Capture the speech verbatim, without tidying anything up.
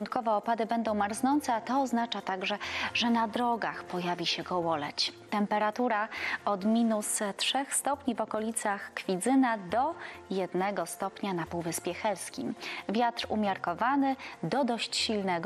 Początkowe opady będą marznące, a to oznacza także, że na drogach pojawi się gołoleć. Temperatura od minus trzech stopni w okolicach Kwidzyna do jednego stopnia na Półwyspie Helskim. Wiatr umiarkowany do dość silnego.